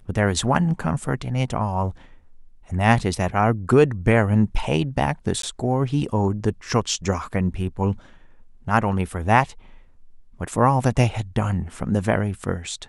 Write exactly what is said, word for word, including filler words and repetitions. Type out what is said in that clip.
But there is one comfort in it all, and that is that our good Baron paid back the score he owed the Trutz-Drachen people, not only for that, but for all that they had done from the very first.